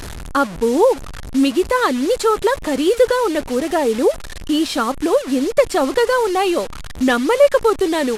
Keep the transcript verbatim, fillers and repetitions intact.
అబ్బో! మిగతా అన్ని చోట్ల ఖరీదుగా ఉన్న కూరగాయలు ఈ షాప్లో ఎంత చవకగా ఉన్నాయో నమ్మలేకపోతున్నాను.